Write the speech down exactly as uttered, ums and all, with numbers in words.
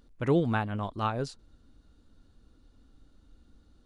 but all men are not liars.